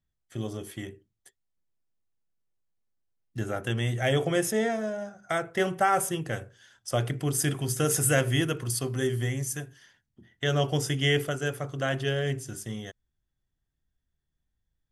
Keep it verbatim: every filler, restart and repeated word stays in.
filosofia. Exatamente. Aí eu comecei a, a tentar, assim, cara. Só que por circunstâncias da vida, por sobrevivência, eu não consegui fazer a faculdade antes, assim.